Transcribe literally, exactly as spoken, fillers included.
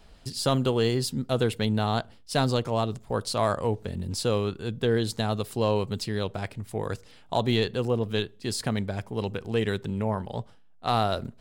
Some delays, others may not. Sounds like a lot of the ports are open. And so there is now the flow of material back and forth, albeit a little bit just coming back a little bit later than normal. Um,